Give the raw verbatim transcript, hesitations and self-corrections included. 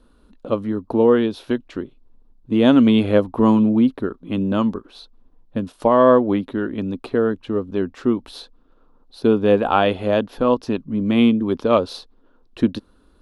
of your glorious victory, the enemy have grown weaker in numbers, and far weaker in the character of their troops, so that I had felt it remained with us to